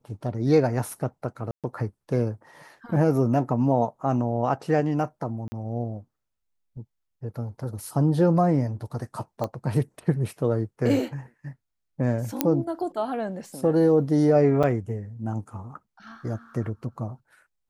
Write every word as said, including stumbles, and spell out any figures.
言ったら家が安かったからとか言って、とりあえずなんかもう、あの、空き家になったものを、えっと、確かさんじゅうまん円とかで買ったとか言ってる人がいて、え、ええ、そんそ、なことあるんですね。それを ディーアイワイ でなんかやってるあとか、